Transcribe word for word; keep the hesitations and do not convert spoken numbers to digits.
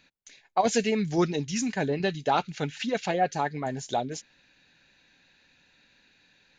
Außerdem wurden in diesem Kalender die Daten von vier Feiertagen meines Landes